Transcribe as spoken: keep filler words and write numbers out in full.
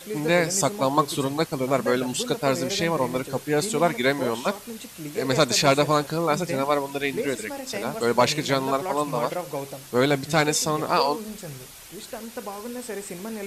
Yine saklanmak zorunda kalıyorlar. Böyle muska tarzı bir şey var. Onları kapıya asıyorlar. Giremiyor onlar. E mesela dışarıda falan kalırlarsa canavar bunları indiriyor direkt mesela. Böyle başka canlılar falan da var. Böyle bir tanesi sonra... Ha, on...